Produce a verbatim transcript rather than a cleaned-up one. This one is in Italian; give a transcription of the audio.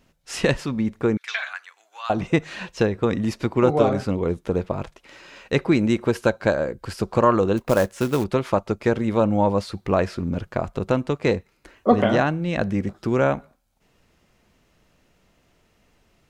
sia su Bitcoin che uguali, cioè gli speculatori uguale. Sono uguali da tutte le parti. E quindi questa, questo crollo del prezzo è dovuto al fatto che arriva nuova supply sul mercato, tanto che okay. negli anni addirittura